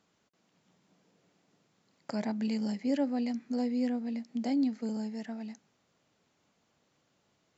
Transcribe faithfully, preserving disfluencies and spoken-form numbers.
корабли лавировали лавировали да не вылавировали